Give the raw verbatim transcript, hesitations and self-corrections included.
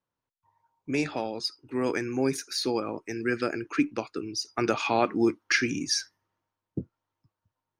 Mayhaws grow in moist soil in river and creek bottoms under hardwood trees.